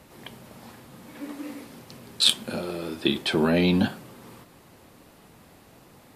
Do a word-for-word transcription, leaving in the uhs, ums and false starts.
uh, the terrain